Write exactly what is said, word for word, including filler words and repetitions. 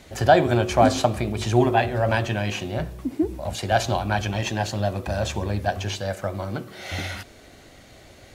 Today we're going to try something which is all about your imagination, yeah? Mm-hmm. Obviously that's not imagination, that's a leather purse. We'll leave that just there for a moment.